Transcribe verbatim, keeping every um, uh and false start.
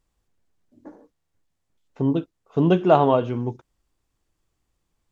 Fındık fındık lahmacun bu.